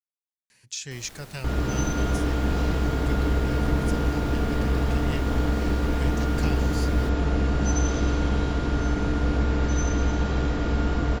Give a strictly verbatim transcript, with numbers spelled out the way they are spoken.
שהשקעת הרבה